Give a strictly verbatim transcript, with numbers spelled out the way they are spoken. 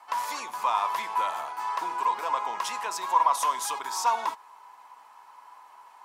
Viva a Vida, um programa com dicas e informações sobre saúde.